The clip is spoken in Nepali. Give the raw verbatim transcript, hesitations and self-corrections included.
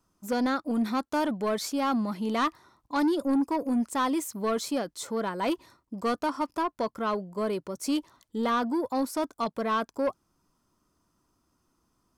जना उनहत्तर वर्षीया महिला अनि उनको उन्चालिस वर्षीय छोरालाई गत हप्ता पक्राउ गरेपछि लागुऔषध अपराधको